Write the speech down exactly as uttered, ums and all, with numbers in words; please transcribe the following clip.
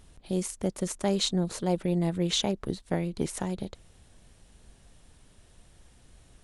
His detestation of slavery in every shape was very decided.